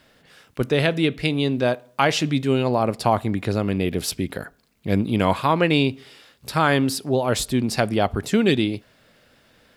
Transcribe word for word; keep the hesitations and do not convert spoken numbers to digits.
But they have the opinion that I should be doing a lot of talking because I'm a native speaker. And, you know, how many times will our students have the opportunity